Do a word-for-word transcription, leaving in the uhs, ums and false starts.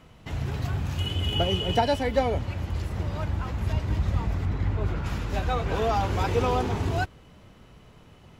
चाचा साइड जाओ. बाजूला